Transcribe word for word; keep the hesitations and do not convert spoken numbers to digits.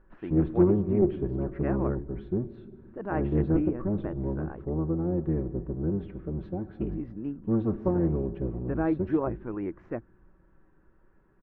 Seems to engage in matrimonial pursuits, that I should be at the present moment full of an idea that the minister from Saxony was a fine old gentleman. That I joyfully accept